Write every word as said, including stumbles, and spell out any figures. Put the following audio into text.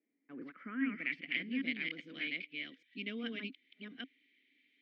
I was crying, but at the end of it, I was like, you know what? My,